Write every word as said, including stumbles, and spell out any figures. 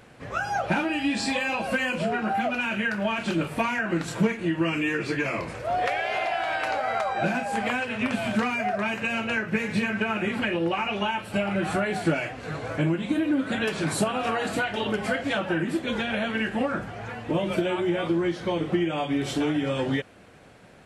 How many of you Seattle fans remember coming out here and watching the Fireman's Quickie run years ago? That's the guy that used to drive it right down there, Big Jim Dunn. He's made a lot of laps down this racetrack. And when you get into a condition, sun on the racetrack, a little bit tricky out there, he's a good guy to have in your corner. Well, today we had the race car to beat, obviously. Uh, we